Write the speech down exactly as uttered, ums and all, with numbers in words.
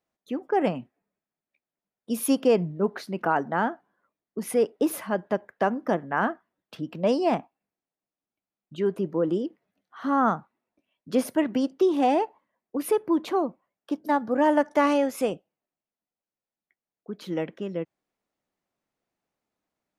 क्यों करें? किसी के नुक्स निकालना, उसे इस हद तक तंग करना ठीक नहीं है। ज्योति बोली, हाँ, जिस पर बीतती है उसे पूछो कितना बुरा लगता है उसे। कुछ लड़के लड़